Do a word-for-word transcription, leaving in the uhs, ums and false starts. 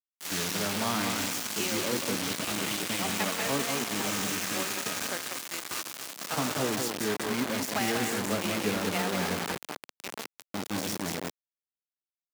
Their minds will be open to understand their hearts will be open. Come, Holy Spirit, meet us here and let me get out of the way.